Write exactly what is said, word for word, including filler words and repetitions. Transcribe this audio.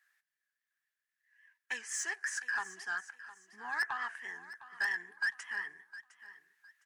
A six comes up more often than a ten.